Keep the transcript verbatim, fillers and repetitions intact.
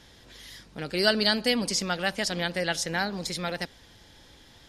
Bueno, querido almirante, muchísimas gracias, almirante del Arsenal, muchísimas gracias.